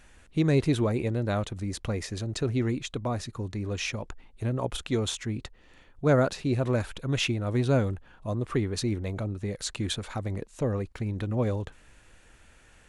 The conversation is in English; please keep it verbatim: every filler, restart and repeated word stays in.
He made his way in and out of these places until he reached a bicycle dealer's shop in an obscure street, whereat he had left a machine of his own on the previous evening under the excuse of having it thoroughly cleaned and oiled.